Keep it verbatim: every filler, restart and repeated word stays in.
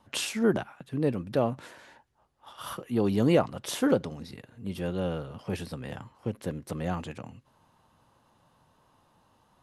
吃的，就那种比较有营养的吃的东西，你觉得会是怎么样？会怎怎么样这种？